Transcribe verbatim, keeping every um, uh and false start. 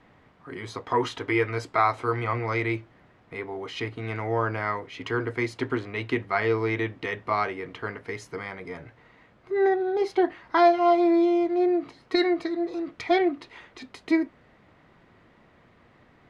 "Are you supposed to be in this bathroom, young lady?" Mabel was shaking in horror now. She turned to face Dipper's naked, violated, dead body and turned to face the man again. "Mister, I, I didn't intend to, to